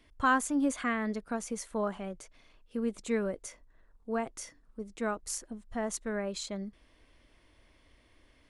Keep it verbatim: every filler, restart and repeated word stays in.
Passing his hand across his forehead, he withdrew it, wet with drops of perspiration.